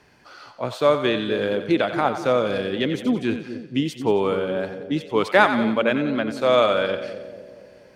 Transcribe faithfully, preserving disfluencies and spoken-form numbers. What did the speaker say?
Og så vil øh, Peter og Karl så øh, hjemme i studiet vise på, øh, vise på skærmen, hvordan man så øh,